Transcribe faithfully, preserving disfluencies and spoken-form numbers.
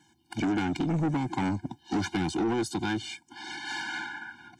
Julian Gegenhuber, komme ursprünglich aus Oberösterreich.